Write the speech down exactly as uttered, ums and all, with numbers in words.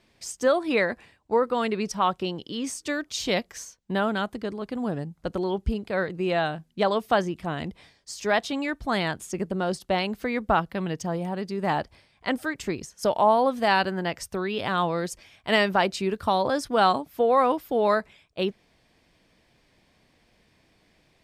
Still here, we're going to be talking Easter chicks. No, not the good-looking women, but the little pink or the uh, yellow fuzzy kind. Stretching your plants to get the most bang for your buck. I'm going to tell you how to do that. And fruit trees. So all of that in the next three hours. And I invite you to call as well, four oh four, eight